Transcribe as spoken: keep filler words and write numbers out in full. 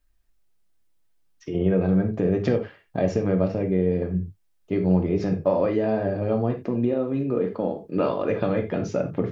Sí, totalmente. De hecho, a veces me pasa que, que como que dicen, oh, ya hagamos esto un día domingo, y es como, no, déjame descansar, por